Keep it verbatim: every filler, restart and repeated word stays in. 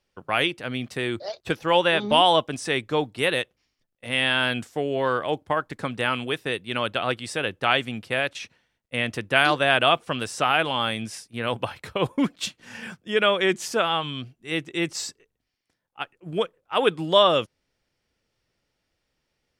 right? I mean, to to throw that mm-hmm. ball up and say, go get it, and for Oak Park to come down with it, you know, like you said, a diving catch, and to dial that up from the sidelines, you know, by Coach, you know, it's um, it it's I, what I would love